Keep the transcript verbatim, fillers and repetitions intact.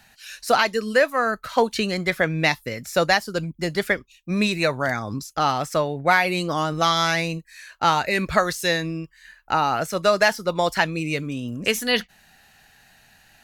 So I deliver coaching in different methods. So that's the, the different media realms. Uh, so writing, online, uh, in person. Uh, so though that's what the multimedia means. Isn't it